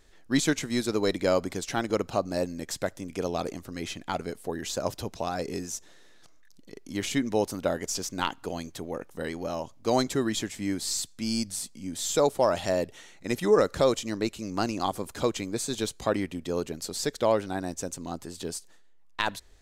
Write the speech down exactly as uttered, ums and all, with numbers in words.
Research reviews are the way to go, because trying to go to PubMed and expecting to get a lot of information out of it for yourself to apply is, you're shooting bullets in the dark. It's just not going to work very well. Going to a research review speeds you so far ahead. And if you were a coach and you're making money off of coaching, this is just part of your due diligence. So six dollars and ninety-nine cents a month is just absolutely